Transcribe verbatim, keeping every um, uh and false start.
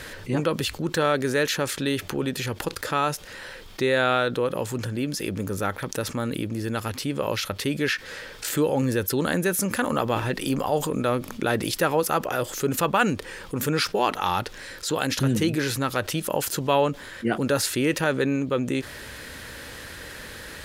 Ja. Unglaublich guter gesellschaftlich-politischer Podcast, der dort auf Unternehmensebene gesagt hat, dass man eben diese Narrative auch strategisch für Organisationen einsetzen kann und aber halt eben auch, und da leite ich daraus ab, auch für einen Verband und für eine Sportart, so ein strategisches mhm. Narrativ aufzubauen. Ja. Und das fehlt halt, wenn beim D